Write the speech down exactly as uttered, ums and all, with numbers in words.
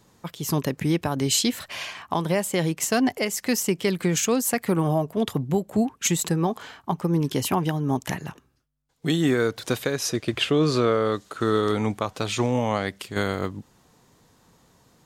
qui sont appuyés par des chiffres. Andreas Eriksson, est-ce que c'est quelque chose, ça, que l'on rencontre beaucoup, justement, en communication environnementale ? Oui, euh, tout à fait. C'est quelque chose euh, que nous partageons avec euh,